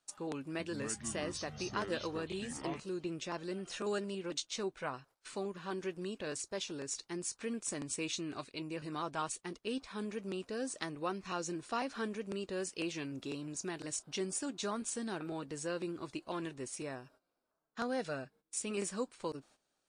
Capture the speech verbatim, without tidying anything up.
gold medalist says that the other awardees, including javelin thrower Neeraj Chopra, four hundred meter specialist and sprint sensation of India Hima Das, and eight hundred meters and one thousand five hundred meters Asian Games medalist Jinsu Johnson are more deserving of the honour this year. However, Singh is hopeful